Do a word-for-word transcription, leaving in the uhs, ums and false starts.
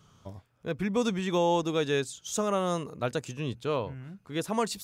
어. 빌보드 뮤직 어워드가 이제 수상을 하는 날짜 기준이 있죠. 음. 그게 삼월